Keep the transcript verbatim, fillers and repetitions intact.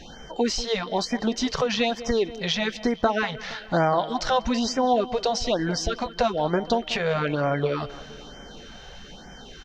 haussier. Ensuite le titre G F T, G F T pareil, euh, entrée en position euh, potentielle le cinq octobre en même temps que euh, le, le